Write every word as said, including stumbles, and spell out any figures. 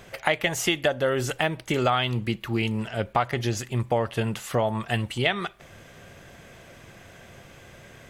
I can see that there is empty line between uh, packages imported from N P M